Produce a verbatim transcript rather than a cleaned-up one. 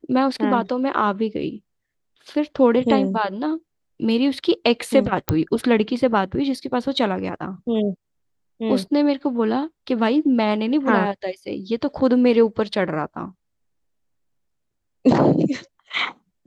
मैं उसकी हाँ। बातों में आ भी गई। फिर थोड़े टाइम हम्म। बाद ना मेरी उसकी एक्स से हम्म। बात हुई, उस लड़की से बात हुई जिसके पास वो चला गया था। हम्म। हम्म। उसने मेरे को बोला कि भाई मैंने नहीं हाँ। बुलाया था इसे, ये तो खुद मेरे ऊपर चढ़ रहा था।